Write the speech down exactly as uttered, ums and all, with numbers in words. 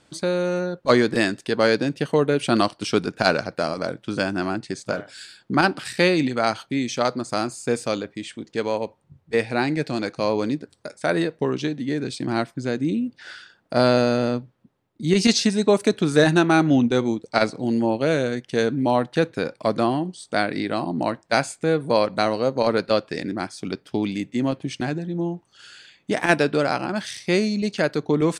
مثل بایودنت که بایودنت یه خورده شناخته شده تره، حداقل تو ذهن من چیز تره. من خیلی وقت پیش، شاید مثلا سه سال پیش بود که با بهرنگ تونه کاوانی سر یه پروژه دیگه داشتیم حرف می‌زدیم، یه چیزی گفت که تو ذهن من مونده بود از اون موقع که مارکت آدامس در ایران مارکت دست وار در واقع واردات، یعنی محصول تولیدی ما توش نداریم و یه عدد و رقم خیلی کت و کلفت